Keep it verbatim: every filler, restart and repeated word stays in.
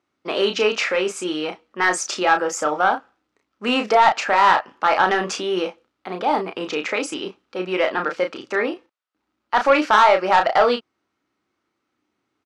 and A J Tracy, and that's Thiago Silva. Leave Dat Trap by Unknown T, and again, A J Tracy, debuted at number fifty-three. At forty-five, we have Ellie